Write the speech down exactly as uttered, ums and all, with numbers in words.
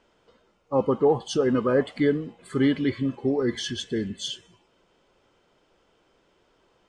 aber doch zu einer weitgehend friedlichen Koexistenz.